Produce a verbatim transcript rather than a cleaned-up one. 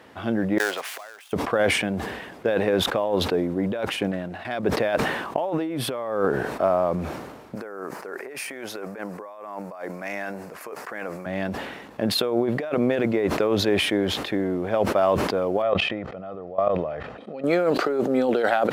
one hundred years of fire suppression that has caused a reduction in habitat. All these are um, they're, they're issues that have been brought on by man, the footprint of man, and so we've got to mitigate those issues to help out uh, wild sheep and other wildlife. When you improve mule deer habitat,